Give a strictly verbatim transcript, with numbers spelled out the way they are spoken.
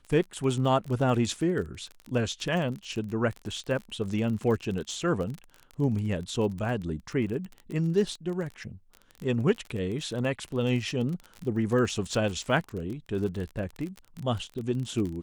Fix was not without his fears, lest chance should direct the steps of the unfortunate servant, whom he had so badly treated, in this direction, in which case an explanation the reverse of satisfactory to the detective must have ensued.